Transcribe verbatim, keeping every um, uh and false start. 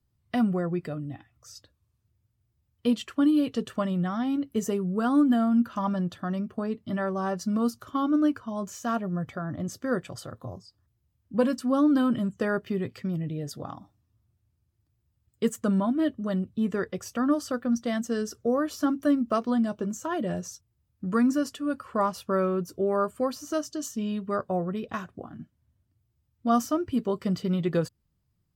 and where we go next. Age twenty-eight to twenty-nine is a well-known common turning point in our lives, most commonly called Saturn return in spiritual circles, but it's well known in therapeutic community as well. It's the moment when either external circumstances or something bubbling up inside us brings us to a crossroads or forces us to see we're already at one. While some people continue to go